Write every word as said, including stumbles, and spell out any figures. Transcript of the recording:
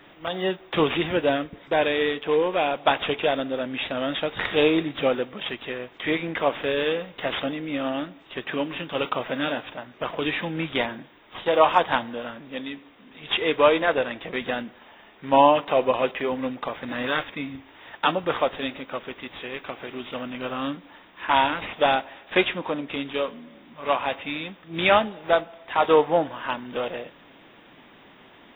من یه توضیح بدم برای تو و بچه‌ها که الان دارن میشنون. شاید خیلی جالب باشه که توی این کافه کسانی میان که تو عمرشون تا حالا کافه نرفتن و خودشون میگن، صراحت هم دارن، یعنی هیچ عیبایی ندارن که بگن ما تا به حال توی عمرمون کافه نرفتیم، اما به خاطر اینکه کافه تیتره، کافه روزنامه‌نگاران هست و فکر میکنیم که اینجا راحتیم، میان و تداوم هم داره.